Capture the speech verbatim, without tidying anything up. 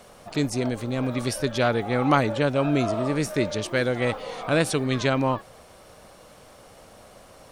Tutti insieme finiamo di festeggiare, che ormai già da un mese che si festeggia, spero che adesso cominciamo